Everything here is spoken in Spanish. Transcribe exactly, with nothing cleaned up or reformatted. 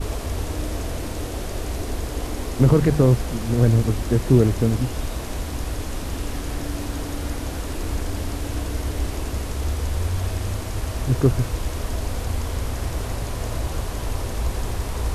Mejor que todos. Bueno, pues es tu elección. Escoge.